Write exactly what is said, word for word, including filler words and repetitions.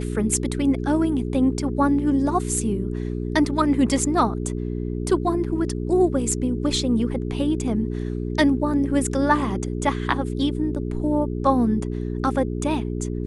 difference between owing a thing to one who loves you and one who does not, to one who would always be wishing you had paid him, and one who is glad to have even the poor bond of a debt